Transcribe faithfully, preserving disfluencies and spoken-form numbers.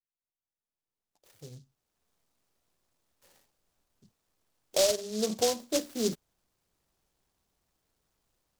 sim. É, no ponto específico.